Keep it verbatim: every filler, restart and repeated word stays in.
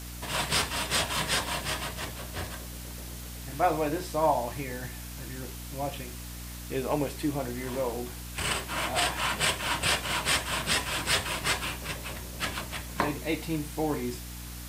And by the way, this saw here that you're watching is almost two hundred years old. Uh, eighteen forties.